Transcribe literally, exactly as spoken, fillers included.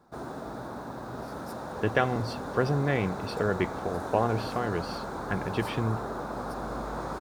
The town's present name is Arabic for "Father Cyrus", an Egyptian god.